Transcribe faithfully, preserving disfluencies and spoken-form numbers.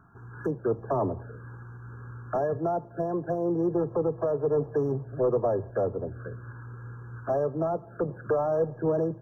secret promises. I have not campaigned either for the presidency or the vice presidency. I have not subscribed to any